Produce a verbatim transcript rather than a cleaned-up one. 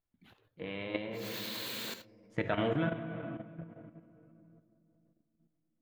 Eh, ¿se camufla?